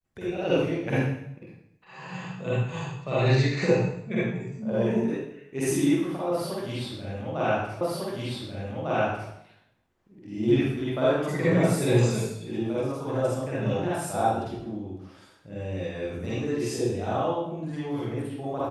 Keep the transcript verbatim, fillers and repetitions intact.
Tem nada a ver, cara. Para de cantar. É, esse livro fala só disso, cara, não dá. Fala só disso, cara, não dá. E ele, ele faz umas Por que não é correlações, interessante? ele faz umas correlações que é bem engraçada, tipo, é, venda de cereal com desenvolvimento de bomba